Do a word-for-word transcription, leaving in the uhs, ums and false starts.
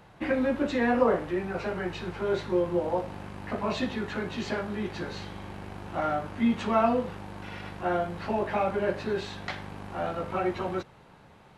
Can Liberty Aero engine, as I mentioned, First World War, capacity of twenty-seven litres, um, V twelve, um, four carburetors, and a Parry Thomas.